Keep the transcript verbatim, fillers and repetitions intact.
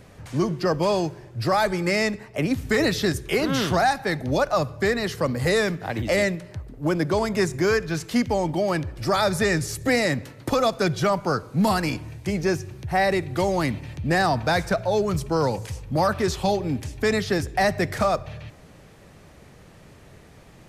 Luke Jarbeau driving in, and he finishes in mm. traffic. What a finish from him. And when the going gets good, just keep on going. Drives in, spin, put up the jumper, money. He just had it going. Now, back to Owensboro. Marcus Houghton finishes at the cup.